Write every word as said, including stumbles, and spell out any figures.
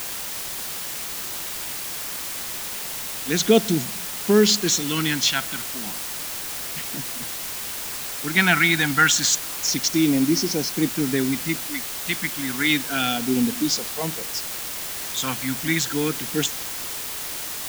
Let's go to First Thessalonians chapter four. We're going to read in verses sixteen, and this is a scripture that we typically, typically read uh, during the Feast of Trumpets. So if you please go to First